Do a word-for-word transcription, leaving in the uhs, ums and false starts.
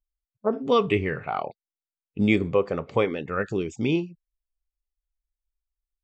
I'd love to hear how. And you can book an appointment directly with me